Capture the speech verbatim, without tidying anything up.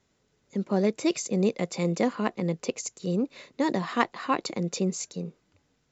in politics you need A tender heart and A thick skin not A hard heart and thin skin